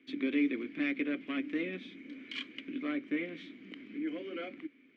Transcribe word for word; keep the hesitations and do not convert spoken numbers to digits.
It's a good either we pack it up like this, put it like this. Can you hold it up?